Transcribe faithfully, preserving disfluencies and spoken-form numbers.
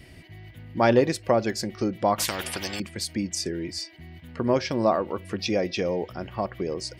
My latest projects include box art for the Need for Speed series, promotional artwork for G I Joe and Hot Wheels,